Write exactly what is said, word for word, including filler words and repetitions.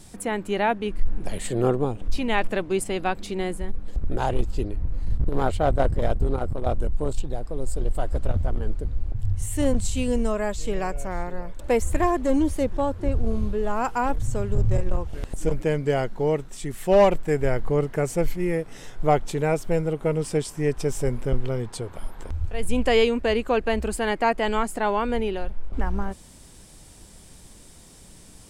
Antirabic? Da, și normal. Cine ar trebui să-i vaccineze? N-are cine. Numai așa dacă îi adună acolo la adăpost și de acolo să le facă tratamentul. Sunt și în oraș și la țară. Pe stradă nu se poate umbla absolut deloc. Suntem de acord și foarte de acord ca să fie vaccinați pentru că nu se știe ce se întâmplă niciodată. Prezintă ei un pericol pentru sănătatea noastră a oamenilor? Da, mare.